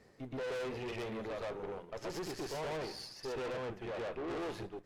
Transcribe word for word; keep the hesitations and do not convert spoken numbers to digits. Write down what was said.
e dez engenheiros agrônomos. As inscrições serão entre o dia doze do